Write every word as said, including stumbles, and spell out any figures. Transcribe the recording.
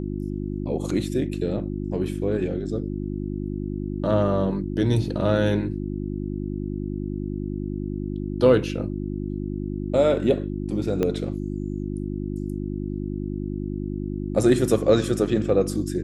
Auch richtig, ja. Habe ich vorher ja gesagt. Ähm, bin ich ein Deutscher? Äh, ja, du bist ein Deutscher. Also ich würde es auf, also ich würde es auf jeden Fall dazu zählen.